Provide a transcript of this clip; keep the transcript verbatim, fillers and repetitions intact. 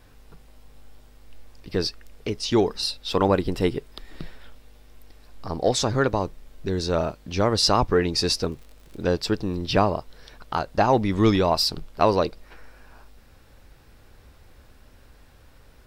because it's yours, so nobody can take it. Um, also, I heard about there's a Jarvis operating system that's written in Java. Uh, that would be really awesome. That was like